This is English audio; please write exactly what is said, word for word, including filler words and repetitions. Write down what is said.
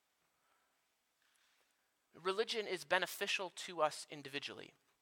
Religion is beneficial to us individually.